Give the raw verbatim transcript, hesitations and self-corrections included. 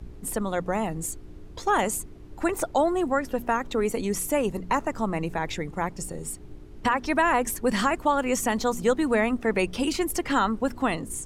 similar brands. Plus, Quince only works with factories that use safe and ethical manufacturing practices. Pack your bags with high-quality essentials you'll be wearing for vacations to come with Quince.